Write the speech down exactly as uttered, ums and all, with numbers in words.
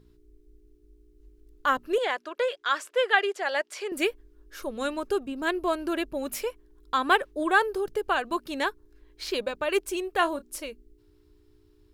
আপনি এতটাই আস্তে গাড়ি চালাচ্ছেন যে সময়মতো বিমানবন্দরে পৌঁছে আমার উড়ান ধরতে পারব কিনা সে ব্যাপারে চিন্তা হচ্ছে।